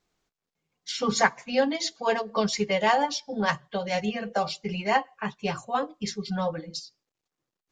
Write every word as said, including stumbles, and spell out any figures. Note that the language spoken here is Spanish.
Sus acciones fueron consideradas un acto de abierta hostilidad hacia Juan y sus nobles.